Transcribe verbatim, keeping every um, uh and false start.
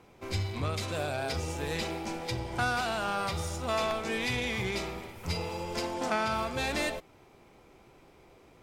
Must I say I'm sorry? How many